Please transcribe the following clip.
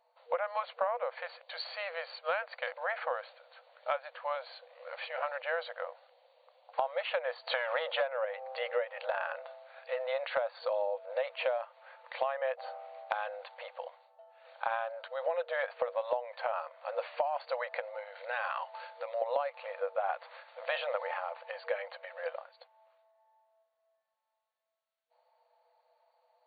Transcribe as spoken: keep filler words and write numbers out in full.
What I'm most proud of is to see this landscape reforested as it was a few hundred years ago. Our mission is to regenerate degraded land in the interests of nature, climate, and people. And we want to do it for the long term, and the faster we can move now, the more likely that that vision that we have is going to be realized.